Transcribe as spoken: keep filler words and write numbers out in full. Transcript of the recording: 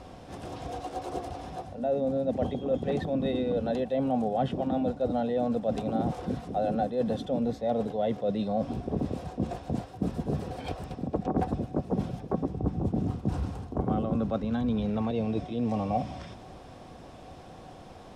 ரெண்டாவது வந்து இந்த பர்டிகுலர் பிளேஸ் வந்து நிறைய டைம் நம்ம வாஷ் பண்ணாமல் இருக்கிறதுனாலே வந்து பார்த்திங்கன்னா அதில் நிறைய டஸ்ட்டு வந்து சேர்கிறதுக்கு வாய்ப்பு அதிகம். அதனால் வந்து பார்த்திங்கன்னா நீங்கள் இந்த மாதிரி வந்து க்ளீன் பண்ணணும்.